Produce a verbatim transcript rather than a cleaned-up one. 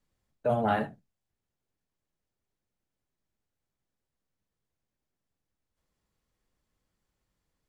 Todo mal.